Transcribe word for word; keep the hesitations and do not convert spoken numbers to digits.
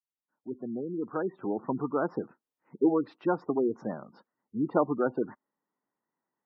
with the Name Your Price tool from Progressive. It works just the way it sounds. You tell Progressive